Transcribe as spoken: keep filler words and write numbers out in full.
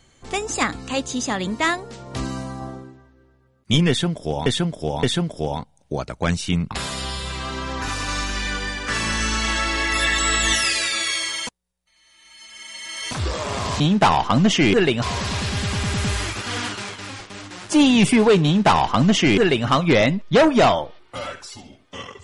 分享，开启小铃铛。您的生活，生活，生活，我的关心。您导航的是四零，继续为您导航的是四领航员悠悠。